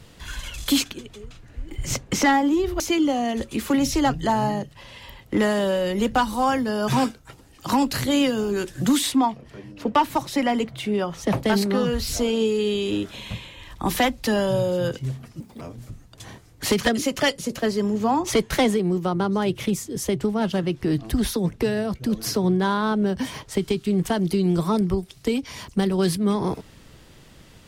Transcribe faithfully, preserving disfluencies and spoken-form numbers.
Qui, c'est un livre, c'est le, il faut laisser la, la, le, les paroles rentrer euh, doucement. Il ne faut pas forcer la lecture. Certainement. Parce que c'est... En fait... Euh, C'est très, c'est très, c'est très émouvant. C'est très émouvant. Maman écrit cet ouvrage avec euh, tout son cœur, toute son âme. C'était une femme d'une grande beauté. Malheureusement,